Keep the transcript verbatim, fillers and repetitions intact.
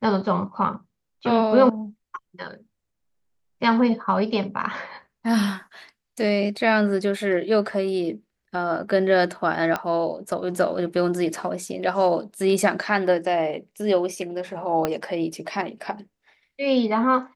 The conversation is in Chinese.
那种状况，就不用的，这样会好一点吧。啊，对，这样子就是又可以呃跟着团，然后走一走，就不用自己操心，然后自己想看的，在自由行的时候也可以去看一看。对，然后